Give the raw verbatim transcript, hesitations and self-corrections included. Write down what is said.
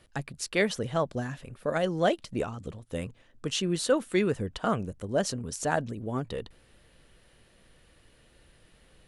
I could scarcely help laughing, for I liked the odd little thing, but she was so free with her tongue that the lesson was sadly wanted.